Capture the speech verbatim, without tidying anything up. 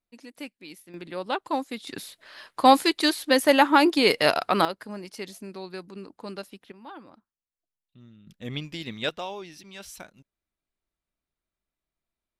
Kesinlikle tek bir isim biliyorlar. Confucius. Confucius mesela hangi e, ana akımın içerisinde oluyor? Bu konuda fikrin var mı? Hmm, emin değilim. Ya Daoizm ya sen...